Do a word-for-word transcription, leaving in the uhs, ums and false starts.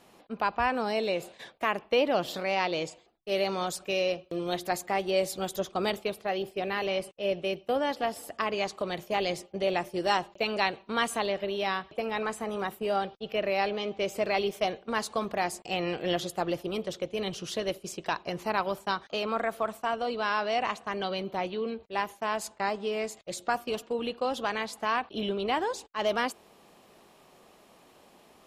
Papá Noeles, carteros reales. Queremos que nuestras calles, nuestros comercios tradicionales, eh, de todas las áreas comerciales de la ciudad tengan más alegría, tengan más animación y que realmente se realicen más compras en, en los establecimientos que tienen su sede física en Zaragoza. Hemos reforzado y va a haber hasta noventa y una plazas, calles, espacios públicos van a estar iluminados. Además,